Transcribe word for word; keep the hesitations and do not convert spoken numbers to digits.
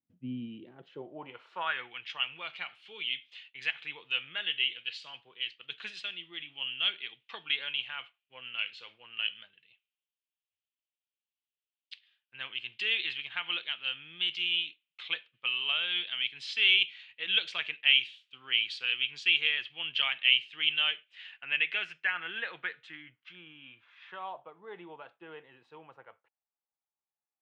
the actual audio file and try and work out for you exactly what the melody of this sample is. But because it's only really one note, it will probably only have one note, so a one note melody. And then what we can do is we can have a look at the MIDI clip below, and we can see it looks like an A three. So we can see here it's one giant A three note, and then it goes down a little bit to G sharp, but really what that's doing is it's almost like a